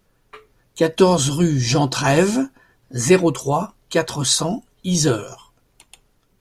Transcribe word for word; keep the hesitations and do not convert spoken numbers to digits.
quatorze rue Jean Trève, zéro trois, quatre cents Yzeure